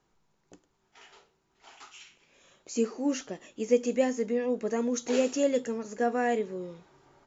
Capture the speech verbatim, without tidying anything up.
психушка из за тебя заберу потому что я телеком разговариваю